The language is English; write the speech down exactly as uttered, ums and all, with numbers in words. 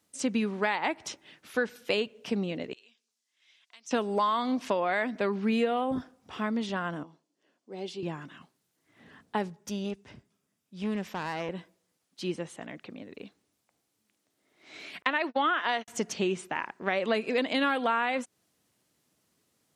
to be wrecked for fake community and to long for the real Parmigiano Reggiano of deep, unified, Jesus-centered community. And I want us to taste that, right? Like in, in our lives,